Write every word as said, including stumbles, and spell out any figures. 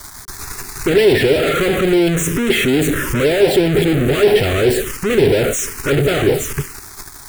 In Asia, accompanying species may also include white eyes, minivets, and babblers.